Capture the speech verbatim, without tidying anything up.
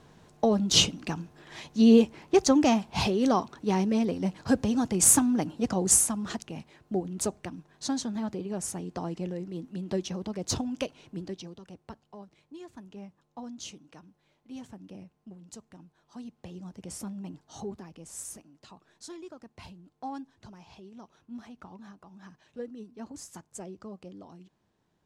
安全感，而一種嘅喜樂又係咩嚟呢？去俾我哋心靈一個好深刻嘅滿足感。相信喺我哋呢個世代嘅裏面，面對住好多嘅衝擊，面對住好多嘅不安，呢一份嘅安全感，呢一份嘅滿足感，可以俾我哋嘅生命好大嘅承托。所以呢個嘅平安同埋喜樂，唔係講下講下，裏面有好實際嗰個嘅內容。